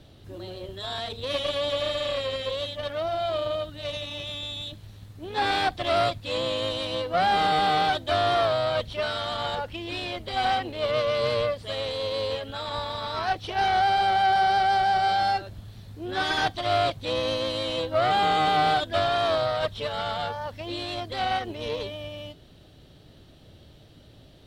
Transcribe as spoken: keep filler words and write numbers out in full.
मैं ना ये дороги, на третій водочок їде мій синочок, на третій водочок їде мій.